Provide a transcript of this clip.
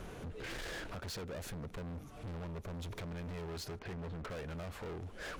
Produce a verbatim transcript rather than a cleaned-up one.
like I said, I think the problem, you know, one of the problems of coming in here was the team wasn't creating enough. Well,